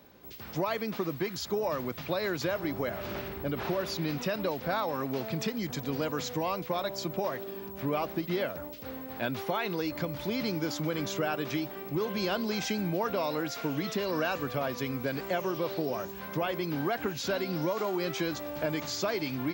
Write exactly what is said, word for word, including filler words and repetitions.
Driving for the big score with players everywhere. And of course, Nintendo Power will continue to deliver strong product support throughout the year. And finally, completing this winning strategy, we'll be unleashing more dollars for retailer advertising than ever before, driving record-setting roto inches and exciting